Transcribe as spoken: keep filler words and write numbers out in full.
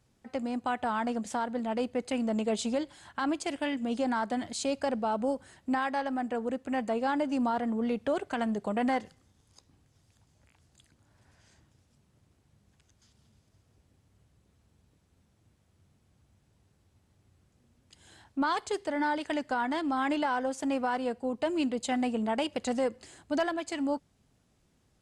மேம்பாட்டு ஆணையம் சார்பில் நடைபெற்ற இந்த நிகழ்ச்சியில் அமைச்சர்கள் மெய்யநாதன், சேகர் பாபு, நாடாளுமன்ற உறுப்பினர் தயாநிதி மாறன் உள்ளிட்டோர் கலந்து கொண்டனர். மாற்றுத்திறனாளிகளுக்கான மாநில ஆலோசனை வாரிய கூட்டம் இன்று சென்னையில் நடைபெற்றது. முதலமைச்சர் மு